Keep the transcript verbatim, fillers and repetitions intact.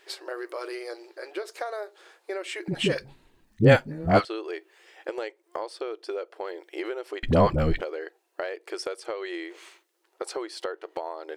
from everybody and, and just kind of, you know, shooting the shit. Yeah, yeah, absolutely. And like also to that point, even if we don't know each other, right? Because that's how we that's how we start to bond and